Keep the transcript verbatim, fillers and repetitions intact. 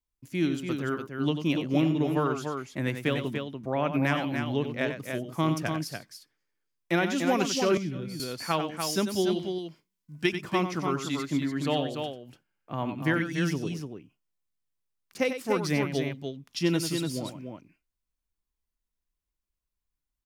confused, but they're, but they're looking at one little verse, verse and they, they fail to broaden out and look at the full context. context. And I just and want to show you this, how, how simple, simple big, big controversies, controversies can be resolved, resolved um, um, very, very easily. easily. Take, Take, for example, example Genesis, Genesis one. one.